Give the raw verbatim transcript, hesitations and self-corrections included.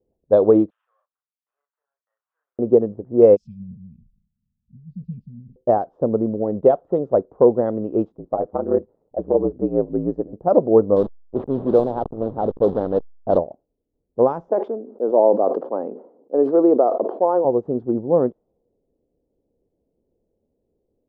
That way you can get into the P A at some of the more in-depth things like programming the H T five hundred, as well as being able to use it in pedalboard mode, which means you don't have to learn how to program it at all. The last section is all about the playing, and is really about applying all the things we've learned